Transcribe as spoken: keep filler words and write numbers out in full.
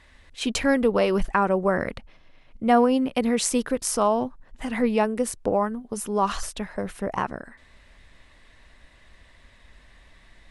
She turned away without a word, knowing in her secret soul that her youngest born was lost to her forever.